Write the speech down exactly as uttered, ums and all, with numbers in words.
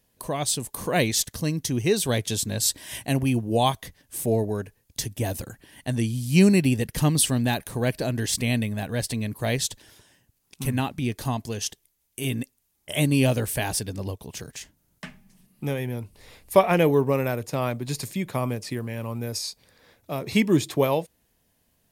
cross of Christ, cling to his righteousness, and we walk forward together. And the unity that comes from that correct understanding, that resting in Christ, cannot be accomplished in any other facet in the local church. No, amen. I know we're running out of time, but just a few comments here, man, on this. Uh, Hebrews twelve,